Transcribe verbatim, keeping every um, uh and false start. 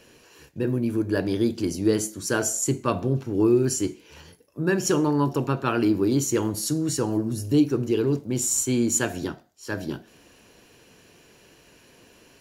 Même au niveau de l'Amérique, les U S, tout ça, c'est pas bon pour eux. C'est même si on n'en entend pas parler, vous voyez, c'est en dessous, c'est en loose day, comme dirait l'autre, mais c'est ça vient, ça vient.